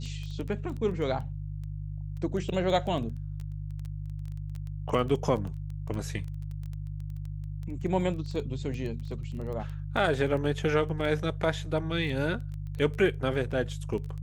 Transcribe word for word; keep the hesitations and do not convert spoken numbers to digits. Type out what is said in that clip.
super tranquilo de jogar. Tu costuma jogar quando? Quando como? Como assim? Em que momento do seu, do seu dia você costuma jogar? Ah, geralmente eu jogo mais na parte da manhã. Eu, pre... Na verdade, desculpa.